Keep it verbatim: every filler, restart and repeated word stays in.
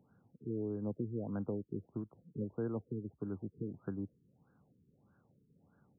øh, når det her mandat er slut, altså ellers så er det spillet totalt for lidt.